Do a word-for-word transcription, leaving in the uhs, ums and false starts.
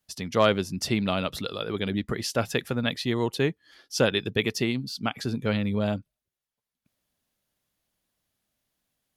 drivers and team lineups look like they were going to be pretty static for the next year or two. Certainly at the bigger teams, Max isn't going anywhere.